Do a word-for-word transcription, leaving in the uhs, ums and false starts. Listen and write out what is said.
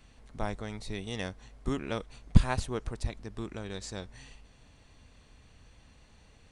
by going to, you know, bootload password protect the bootloader. So